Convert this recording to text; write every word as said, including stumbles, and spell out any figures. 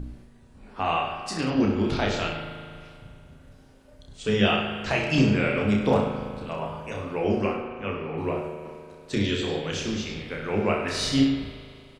啊，这个人稳如泰山，所以啊，太硬了容易断，知道吧？要柔软，要柔软，这个就是我们修行一个柔软的心。